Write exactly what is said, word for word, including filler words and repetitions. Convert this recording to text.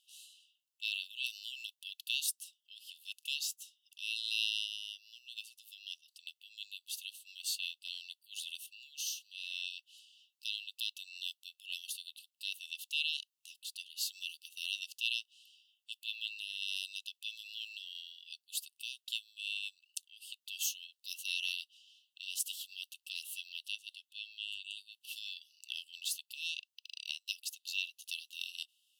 παρήγορα μόνο podcast, όχι vidcast, αλλά μόνο για αυτή τη βδομάδα. Την επόμενη επιστρέφουμε σε κανονικούς ρυθμούς, με κανονικά την εκπομπή στο YouTube κάθε Δευτέρα. Εντάξει, τώρα σήμερα καθαρά Δευτέρα είπαμε να, να τα πάμε μόνο ακουστικά και με όχι τόσο καθαρά ε, στοιχηματικά θέματα, θα το πάμε λίγο πιο αγωνιστικά. Ε, εντάξει, δεν ξέρετε τώρα τι